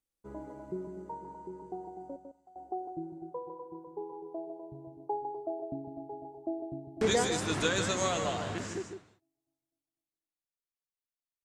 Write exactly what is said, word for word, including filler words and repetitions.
This is the days of our lives.